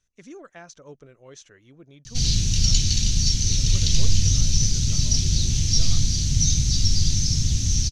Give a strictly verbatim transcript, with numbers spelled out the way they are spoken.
If you were asked to open an oyster, you would need tools. Even with an oyster knife, it does not always do the job.